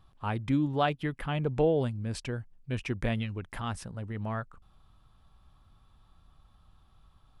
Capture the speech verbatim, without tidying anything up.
"I do like your kind of bowling, mister," Mister Benyon would constantly remark.